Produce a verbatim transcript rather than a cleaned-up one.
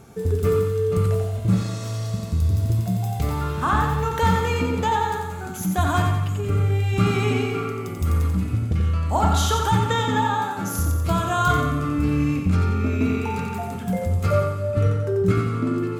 Hanno calinda sta aquí, ocho candelas para mí.